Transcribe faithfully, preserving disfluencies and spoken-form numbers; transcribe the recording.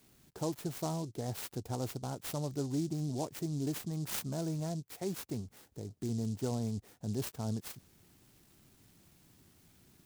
culture file guests to tell us about some of the reading, watching, listening, smelling and tasting they've been enjoying. And this time it's